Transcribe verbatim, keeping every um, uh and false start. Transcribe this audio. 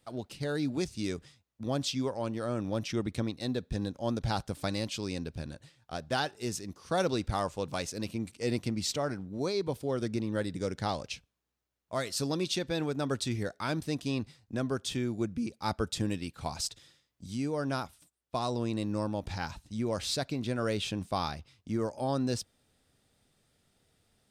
will carry with you once you are on your own, once you are becoming independent on the path to financially independent. Uh, that is incredibly powerful advice, and it can and it can be started way before they're getting ready to go to college. All right, so let me chip in with number two here. I'm thinking number two would be opportunity cost. You are not following a normal path. You are second generation F I. You are on this